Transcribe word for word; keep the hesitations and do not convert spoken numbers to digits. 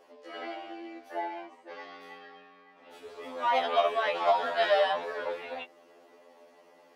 Quite a lot of like older